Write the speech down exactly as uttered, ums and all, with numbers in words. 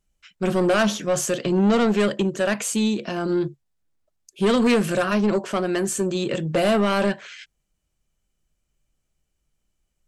Maar vandaag was er enorm veel interactie. Um, hele goede vragen ook van de mensen die erbij waren.